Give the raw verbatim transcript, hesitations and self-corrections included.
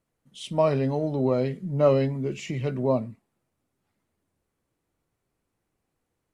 smiling all the way, knowing that she had won.